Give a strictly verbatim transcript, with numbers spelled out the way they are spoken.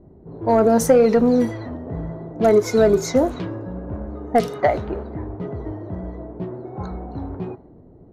ഓരോ സൈഡും വലിച്ച് വലിച്ച് സെറ്റാക്കി.